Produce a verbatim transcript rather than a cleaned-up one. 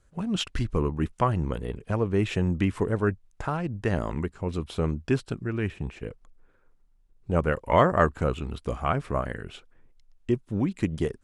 Why must people of refinement and elevation be forever tied down because of some distant relationship? Now, there are our cousins, the high flyers. If we could get